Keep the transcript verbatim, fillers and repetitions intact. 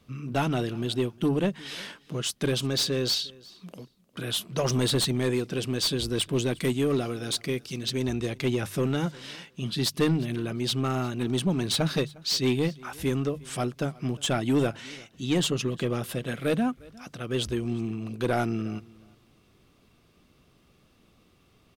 Dana del mes de octubre, pues tres meses, tres, dos meses y medio, tres meses después de aquello, la verdad es que quienes vienen de aquella zona insisten en la misma, en el mismo mensaje: sigue haciendo falta mucha ayuda, y eso es lo que va a hacer Herrera a través de un gran